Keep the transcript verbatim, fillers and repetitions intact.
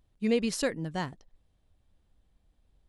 You may be certain of that.